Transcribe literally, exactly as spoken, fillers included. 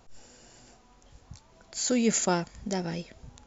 цуефа давай